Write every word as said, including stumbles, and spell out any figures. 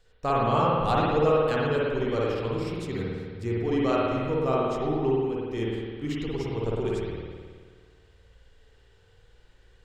তার মা বাড়ি প্রধান এমন এক পরিবারের সদস্য ছিলেন যে পরিবার দীর্ঘকাল ছৌ লোকনৃত্যের পৃষ্ঠপোষকতা করেছিল।